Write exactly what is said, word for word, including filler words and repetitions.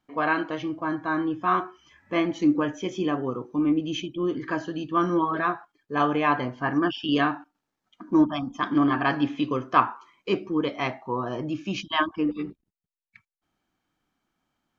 quaranta cinquanta anni fa, penso in qualsiasi lavoro, come mi dici tu, il caso di tua nuora, laureata in farmacia, uno pensa non avrà difficoltà, eppure ecco, è difficile anche...